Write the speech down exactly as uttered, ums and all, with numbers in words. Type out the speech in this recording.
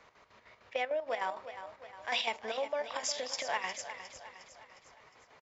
Very well. I have no more questions to ask.